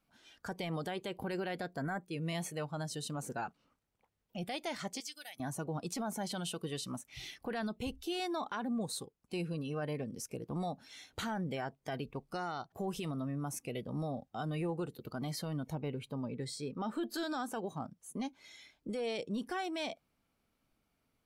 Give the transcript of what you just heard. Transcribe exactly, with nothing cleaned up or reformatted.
家庭もだいたいこれぐらいだったなっていう目安でお話をしますが、え、だいたいはちじぐらいに朝ごはん、一番最初の食事をします。これあの、ペケのアルモーソっていうふうに言われるんですけれども、パンであったりとか、コーヒーも飲みますけれども、あの、ヨーグルトとかね、そういうの食べる人もいるし、まあ普通の朝ごはんですね。で、にかいめ